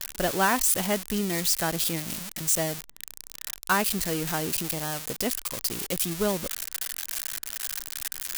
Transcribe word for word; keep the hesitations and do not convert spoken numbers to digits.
But at last the head bee nurse got a hearing, and said, "I can tell you how you can get out of the difficulty, if you will but